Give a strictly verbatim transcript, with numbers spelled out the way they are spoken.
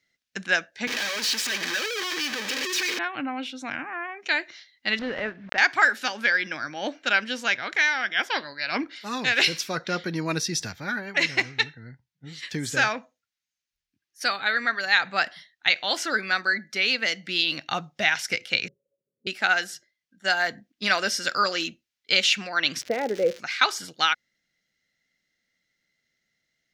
the pic, I was just like, really? You want me to go get these right now? And I was just like, oh, okay. And it, just, it that part felt very normal, that I'm just like, okay, I guess I'll go get them. Oh, and it's fucked up and you want to see stuff. All right, whatever. Okay. It's Tuesday. So, so I remember that, but I also remember David being a basket case, because the, you know, this is early-ish morning Saturday, so the house is locked.